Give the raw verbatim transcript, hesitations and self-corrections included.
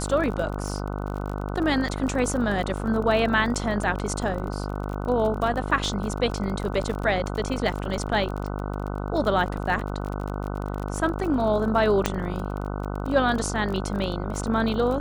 storybooks. The men that can trace a murder from the way a man turns out his toes, or by the fashion he's bitten into a bit of bread that he's left on his plate, or the like of that. Something more than by ordinary. You'll understand me to mean, Mister Moneylaws?